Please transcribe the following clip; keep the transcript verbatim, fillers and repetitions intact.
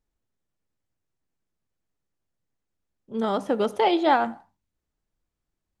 Nossa, eu gostei já.